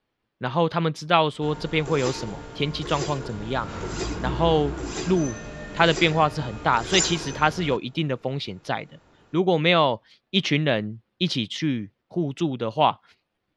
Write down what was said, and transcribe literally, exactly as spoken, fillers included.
然后他们知道说这边会有什么天气状况怎么样，然后路它的变化是很大，所以其实它是有一定的风险在的。如果没有一群人一起去互助的话，